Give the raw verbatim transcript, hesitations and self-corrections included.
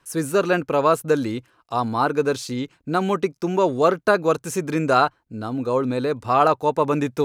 Switzerland ಪ್ರವಾಸ್ದಲ್ಲಿ ಆ ಮಾರ್ಗದರ್ಶಿ ನಮ್ಮೊಟ್ಟಿಗ್ ತುಂಬಾ ಒರ್ಟಾಗ್ ವರ್ತಿಸಿದ್ರಿಂದ ನಮ್ಗ್ ಅವ್ಳ್ ಮೇಲೆ ಭಾಳ ಕೋಪ ಬಂದಿತ್ತು.